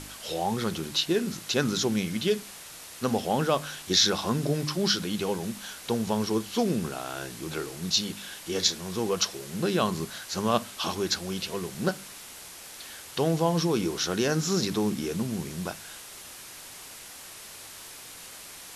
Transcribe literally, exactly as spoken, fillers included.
皇上就是天子，天子受命于天，那么皇上也是横空出世的一条龙。东方说纵然有点容器，也只能做个虫的样子，怎么还会成为一条龙呢？东方朔有时连自己都也弄不明白。